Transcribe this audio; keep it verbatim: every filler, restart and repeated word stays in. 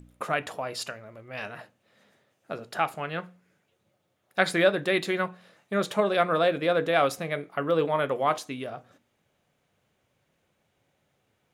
Cried twice during that movie. Man, that was a tough one, you know? Actually, the other day, too, you know, you know, it's totally unrelated. The other day, I was thinking I really wanted to watch the, uh,